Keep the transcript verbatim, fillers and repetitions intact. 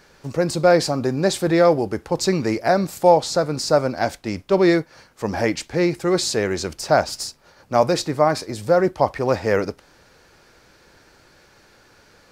From Printerbase, and in this video we'll be putting the M four seventy-seven F D W from H P through a series of tests. Now this device is very popular here at the